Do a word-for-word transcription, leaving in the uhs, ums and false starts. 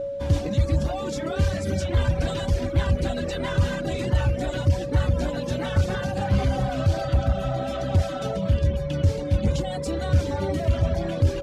And you can close your eyes, but you're not gonna, not gonna deny. No, you're not gonna, not gonna deny my love. You can't deny my love.